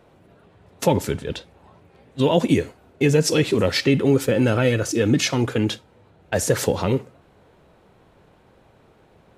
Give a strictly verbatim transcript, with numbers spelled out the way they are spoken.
vorgeführt wird. So auch ihr. Ihr setzt euch oder steht ungefähr in der Reihe, dass ihr mitschauen könnt, als der Vorhang